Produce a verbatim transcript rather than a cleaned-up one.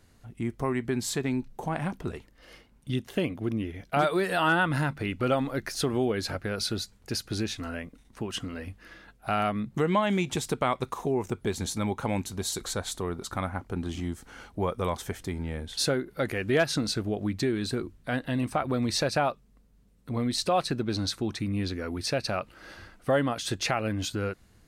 you've probably been sitting quite happily. You'd think, wouldn't you? Uh, I am happy, but I'm sort of always happy. That's just disposition, I think, fortunately. Um, Remind me just about the core of the business, and then we'll come on to this success story that's kind of happened as you've worked the last fifteen years. So, okay, the essence of what we do is that, and, and in fact, when we set out, when we started the business fourteen years ago, we set out very much to challenge the